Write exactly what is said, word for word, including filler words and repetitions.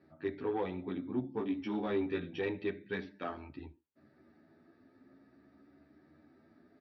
che trovò in quel gruppo di giovani intelligenti e prestanti.